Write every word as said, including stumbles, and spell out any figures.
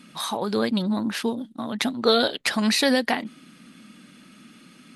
好多柠檬树，然后整个城市的感